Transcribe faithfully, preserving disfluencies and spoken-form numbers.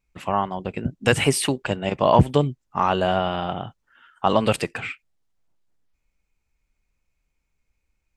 الفراعنة وده كده، ده تحسه كان هيبقى افضل على على الاندرتيكر.